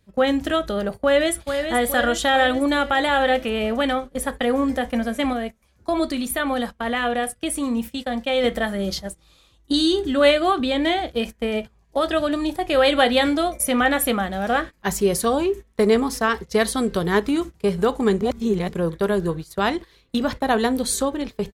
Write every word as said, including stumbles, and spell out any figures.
encuentro todos los jueves, jueves a desarrollar jueves, alguna jueves. palabra que, bueno, esas preguntas que nos hacemos de cómo utilizamos las palabras, qué significan, qué hay detrás de ellas. Y luego viene este otro columnista que va a ir variando semana a semana, ¿verdad? Así es, hoy tenemos a Gerson Tonatiu, que es documentalista y productor audiovisual, y va a estar hablando sobre el Festival